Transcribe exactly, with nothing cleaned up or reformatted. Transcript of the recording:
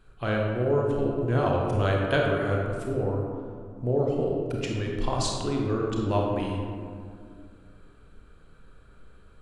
I have more hope now than I have ever had before, more hope that you may possibly learn to love me.